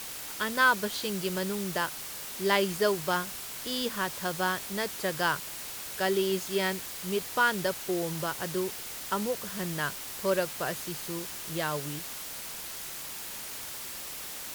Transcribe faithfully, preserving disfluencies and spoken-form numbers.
ꯑꯅꯥꯕꯁꯤꯡꯒꯤ ꯃꯅꯨꯡꯗ ꯂꯥꯏꯖꯧꯕ, ꯏ ꯍꯥꯊꯕ ꯅꯠꯇ꯭ꯔꯒ ꯀꯂꯦꯖ꯭ꯌꯟ ꯃꯤꯠꯄꯥꯟꯗ ꯄꯣꯝꯕ ꯑꯗꯨ ꯑꯃꯨꯛ ꯍꯟꯅ ꯊꯣꯔꯛꯄ ꯑꯁꯤꯁꯨ ꯌꯥꯎꯢ꯫